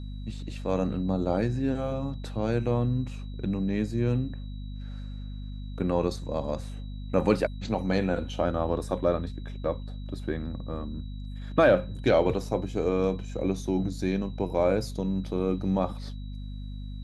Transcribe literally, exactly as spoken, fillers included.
Ich, ich war dann in Malaysia, Thailand, Indonesien. Genau, das war's. Da wollte ich eigentlich noch Mainland China, aber das hat leider nicht geklappt. Deswegen, ähm, naja, ja, aber das habe ich, äh, hab ich alles so gesehen und bereist und äh, gemacht.